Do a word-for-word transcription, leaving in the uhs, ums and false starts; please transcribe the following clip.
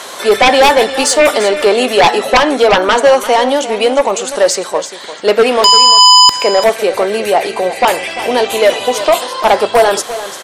Propietaria del piso en el que Livia y Juan llevan más de doce años viviendo con sus tres hijos. Le pedimos que negocie con Livia y con Juan un alquiler justo para que puedan